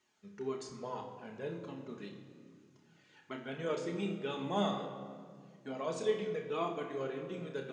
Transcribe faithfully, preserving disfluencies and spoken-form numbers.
towards ma and then come to re. But when you are singing ga ma, you are oscillating the ga, but you are ending with the